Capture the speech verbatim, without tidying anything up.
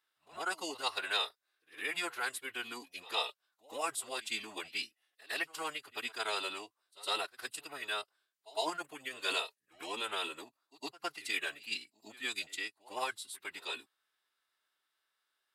మరొక ఉదాహరణ రేడియో ట్రాన్స్మిటర్లు ఇంకా క్వార్ట్జ్ వాచీలు వంటి ఎలక్ట్రానిక్ పరికరాలలో చాలా ఖచ్చితమైన పౌనపుణ్యం గల డోలనాలను ఉత్పత్తి చేయడానికి ఉపయోగించే క్వార్ట్జ్ స్ఫటికాలు.